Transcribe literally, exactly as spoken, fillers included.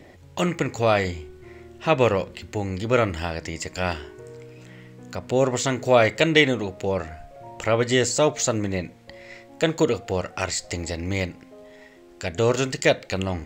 on pen kwai habaro kipung gibaran hagati caka kapor pasang kwai kan dei nu por prabaje sau pesan minen kan kod por ars tingjan men kador jon tiket kan long